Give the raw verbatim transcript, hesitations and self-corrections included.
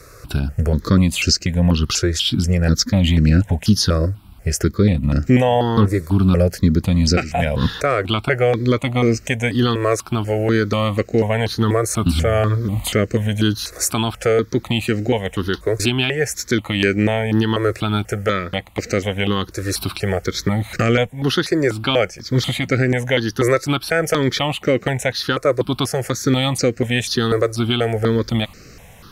Bo koniec wszystkiego może przyjść znienacka ziemia. Póki co jest tylko jedna. No. Kolwiek górnolotnie by to nie zabrzmiało. Tak, dlatego, dlatego kiedy Elon Musk nawołuje do ewakuowania się na Marsa, mhm. trzeba, trzeba powiedzieć stanowcze puknij się w głowę, człowieku. Ziemia jest tylko jedna i nie mamy planety B, jak powtarza wielu aktywistów klimatycznych. Ale muszę się nie zgodzić. Muszę się trochę nie zgodzić. To znaczy napisałem całą książkę o końcach świata, bo to są fascynujące opowieści. One bardzo wiele mówią o tym, jak